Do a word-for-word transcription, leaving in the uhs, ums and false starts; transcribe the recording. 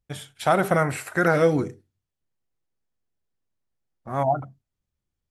مش مش عارف، انا مش فاكرها قوي. اه،